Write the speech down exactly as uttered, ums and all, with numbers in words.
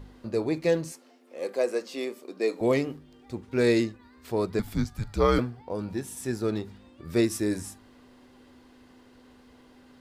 The weekends, uh, Kaizer Chiefs, they're going to play for the first time on this season versus